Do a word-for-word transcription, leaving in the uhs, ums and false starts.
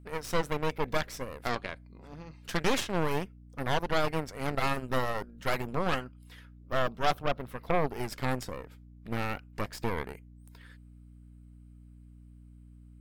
it says they make a dex save. Okay. Mm-hmm. Traditionally, on all the dragons and on the Dragonborn, uh, breath weapon for cold is con save, not dexterity.